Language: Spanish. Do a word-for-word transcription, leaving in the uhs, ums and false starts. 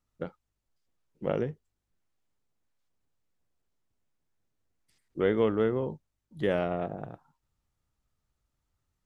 Ya, ¿vale? Luego, luego, ya